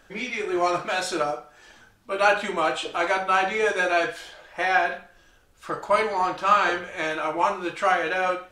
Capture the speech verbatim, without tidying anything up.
Immediately want to mess it up, but not too much. I got an idea that I've had for quite a long time and I wanted to try it out.